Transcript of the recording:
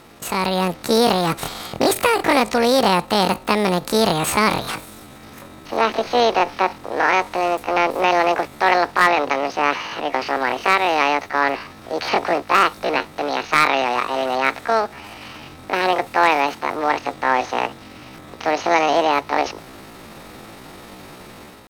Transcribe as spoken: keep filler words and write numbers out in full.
sarjan kirja. Mistä aikoina tuli idea tehdä tämmönen kirjasarja? Se lähti siitä, että mä ajattelin, että meillä on niinku todella paljon tämmöisiä rikosromaanisarjoja, jotka on ikään kuin päättymättömiä sarjoja, eli ne jatkuu vähän niinku toiveista vuodesta toiseen. Tuli sellainen idea, että olisi